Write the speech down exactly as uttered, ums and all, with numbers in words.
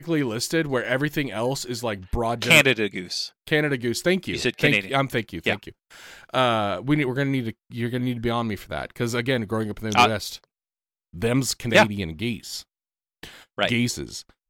listed where everything else is like broad. Canada Goose. Canada Goose. Thank you. You said Canadian. Thank, um, thank you. Thank yeah. you. Uh, we need. We're gonna need to. You're gonna need to be on me for that because again, growing up in the Midwest, uh, them's Canadian yeah. geese. Right. Geeses.